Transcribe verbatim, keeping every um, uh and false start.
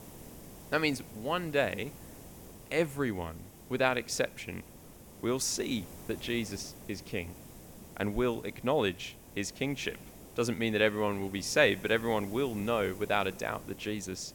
That means one day, everyone, without exception, will see that Jesus is king and will acknowledge his kingship. Doesn't mean that everyone will be saved, but everyone will know without a doubt that Jesus